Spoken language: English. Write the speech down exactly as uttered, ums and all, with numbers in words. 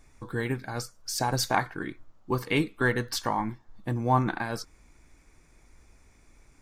were graded as satisfactory, with eight graded strong and one as